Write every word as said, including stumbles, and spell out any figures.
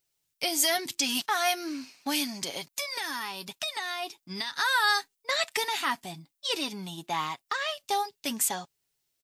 is empty. I'm winded. Denied. Denied. Nuh-uh. Not gonna happen. You didn't need that. I don't think so.